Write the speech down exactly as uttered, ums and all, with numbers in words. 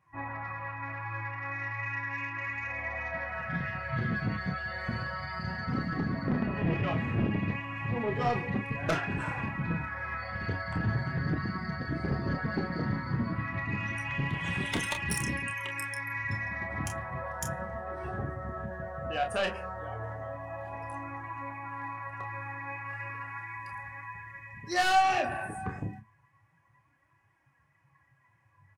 Oh my God! Yeah, take. Yes!